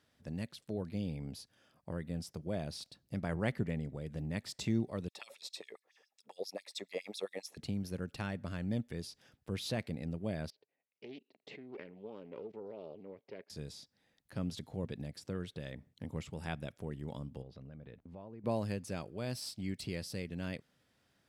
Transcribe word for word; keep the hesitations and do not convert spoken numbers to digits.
The next four games are against the West, and by record anyway, the next two are the toughest two. The Bulls' next two games are against the teams that are tied behind Memphis for second in the West. eight two and one overall, North Texas comes to Corbett next Thursday. And of course, we'll have that for you on Bulls Unlimited. Volleyball heads out west, U T S A tonight.